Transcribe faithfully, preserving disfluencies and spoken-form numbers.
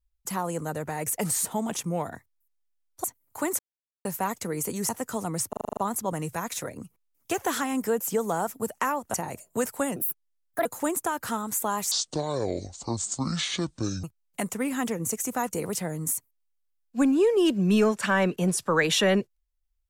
Italian leather bags, and so much more. Plus, Quince the factories that use ethical and responsible manufacturing. Get the high-end goods you'll love without the tag with Quince. Go to quince.com slash style for free shipping and three sixty-five day returns. When you need mealtime inspiration,